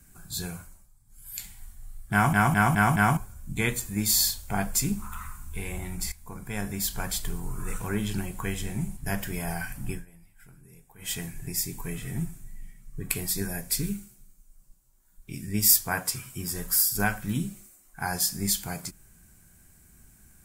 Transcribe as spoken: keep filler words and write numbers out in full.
zero. Now, now, now, now, now, get this part and compare this part to the original equation that we are given from the equation, this equation. We can see that this part is exactly as this part.